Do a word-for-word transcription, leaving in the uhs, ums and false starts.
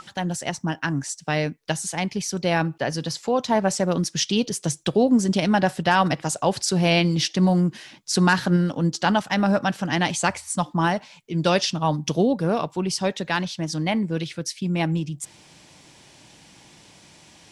macht einem das erstmal Angst, weil das ist eigentlich so der, also das Vorurteil, was ja bei uns besteht, ist, dass Drogen sind ja immer dafür da, um etwas aufzuhellen, eine Stimmung zu machen und dann auf einmal hört man von einer, ich sage es jetzt nochmal, im deutschen Raum Droge, obwohl ich es heute gar nicht mehr so nennen würde, ich würde es viel mehr Medizin